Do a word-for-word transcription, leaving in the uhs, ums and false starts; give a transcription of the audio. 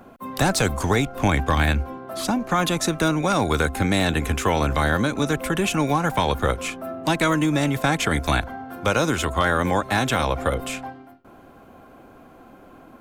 That's a great point, Brian. Some projects have done well with a command and control environment with a traditional waterfall approach, like our new manufacturing plant, but others require a more agile approach.